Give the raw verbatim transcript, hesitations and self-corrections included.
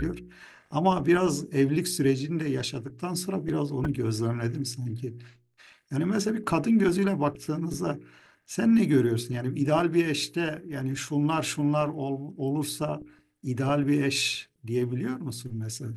yapıyor. Ama biraz evlilik sürecini de yaşadıktan sonra biraz onu gözlemledim sanki. Yani mesela bir kadın gözüyle baktığınızda sen ne görüyorsun? Yani ideal bir eşte yani şunlar şunlar ol, olursa ideal bir eş diyebiliyor musun mesela?